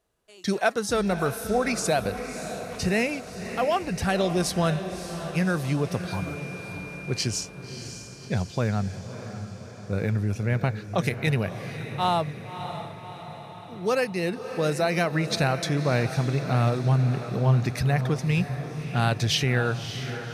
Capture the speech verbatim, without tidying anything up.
to episode number forty-seven. Today, I wanted to title this one, Interview with the Plumber, which is, you know, play on the Interview with the Vampire. Okay, anyway. Um, what I did was I got reached out to by a company, uh, one wanted to connect with me uh, to share